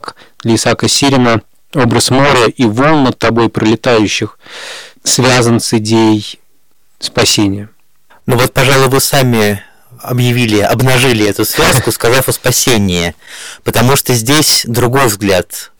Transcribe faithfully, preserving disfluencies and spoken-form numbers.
для Исаака Сирина образ моря и волн над тобой пролетающих связан с идеей спасения. Ну вот, пожалуй, вы сами объявили, обнажили эту связку, сказав о спасении, потому что здесь другой взгляд